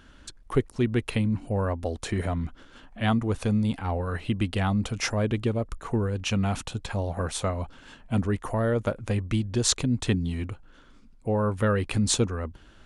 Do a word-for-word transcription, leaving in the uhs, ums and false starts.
quickly became horrible to him, and within the hour he began to try to get up courage enough to tell her so, and require that they be discontinued, or very considerable.